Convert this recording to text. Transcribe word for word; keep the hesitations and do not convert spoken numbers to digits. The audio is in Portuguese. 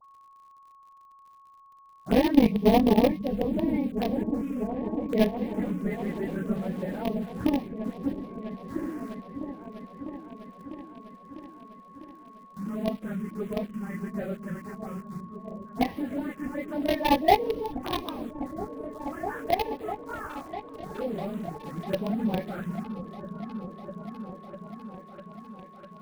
Oi, amigo, boa noite. Eu tô bem, tá bom? Nossa, amigo, eu gosto mais daquela cena que eu falo assim. Essa cena que foi tão verdadeira. Eu amo, isso é bom demais, cara.